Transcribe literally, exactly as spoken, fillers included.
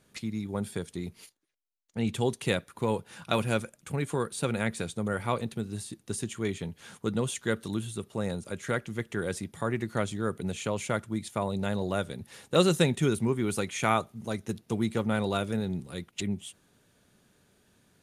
P D one fifty. And he told Kip, quote, I would have twenty-four seven access no matter how intimate the, the situation. With no script, the loosest of plans, I tracked Victor as he partied across Europe in the shell-shocked weeks following nine eleven. That was the thing, too. This movie was like shot like the, the week of nine eleven, and like James